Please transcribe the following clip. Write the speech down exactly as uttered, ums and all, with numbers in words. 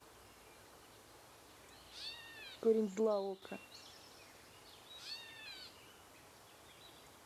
корень зла okko